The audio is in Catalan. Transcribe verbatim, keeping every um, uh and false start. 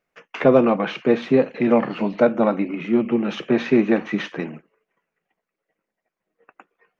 Cada nova espècie era el resultat de la divisió d'una espècie ja existent.